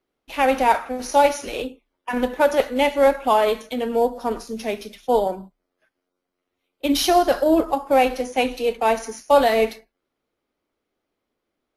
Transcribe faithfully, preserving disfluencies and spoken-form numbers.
carried out precisely, and the product never applied in a more concentrated form. Ensure that all operator safety advice is followed.